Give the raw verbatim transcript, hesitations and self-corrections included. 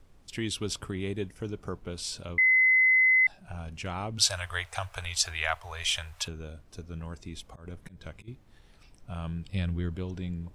Industries was created for the purpose of uh, jobs and a great company to the Appalachian, to the to the northeast part of Kentucky, um, and we're building